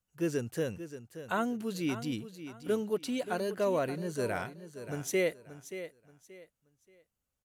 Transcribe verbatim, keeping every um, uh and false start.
गोजोन्थों। आं बुजियो दि रोंग'थि आरो गावारि नोजोरआ मोनसे